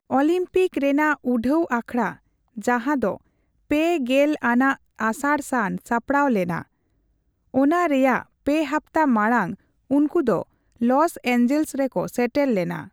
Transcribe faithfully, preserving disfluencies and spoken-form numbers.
Olympic ᱨᱮᱱᱟᱜ ᱩᱰᱷᱟᱹᱣ ᱟᱠᱷᱲᱟ, ᱡᱟᱦᱟᱸ ᱫᱚ ᱯᱮ ᱜᱮᱞ ᱟᱱᱟᱜ ᱟᱥᱟᱲᱼᱥᱟᱱ ᱥᱟᱯᱲᱟᱣ ᱞᱮᱱᱟ, ᱚᱱᱟ ᱨᱮᱭᱟᱜ ᱯᱮ ᱦᱟᱯᱛᱟ ᱢᱟᱲᱟᱝ ᱩᱱᱠᱩ ᱫᱚ ᱞᱚᱥ ᱮᱧᱡᱮᱞᱥ ᱨᱮᱠᱚ ᱥᱮᱴᱮᱨ ᱞᱮᱱᱟ ᱾